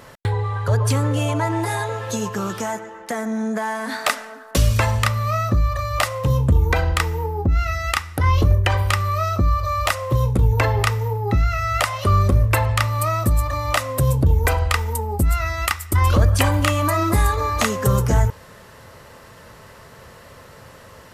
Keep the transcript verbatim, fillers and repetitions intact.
꽃향기만 남기고 갔단다.